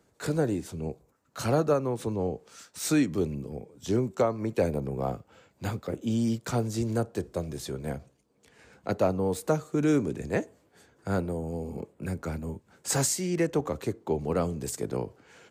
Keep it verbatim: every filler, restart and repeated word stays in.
かなりその体のその水分の循環みたいなのがなんかいい感じになってったんですよね。あとあのスタッフルームでね、あのなんかあの差し入れとか結構もらうんですけど、